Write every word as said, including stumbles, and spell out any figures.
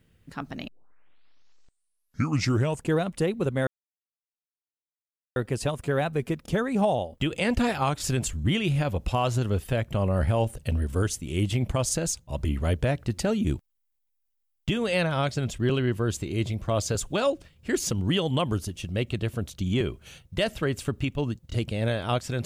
Company. Here is your healthcare update with America's healthcare advocate, Carrie Hall. Do antioxidants really have a positive effect on our health and reverse the aging process? I'll be right back to tell you. Do antioxidants really reverse the aging process? Well, here's some real numbers that should make a difference to you. Death rates for people that take antioxidants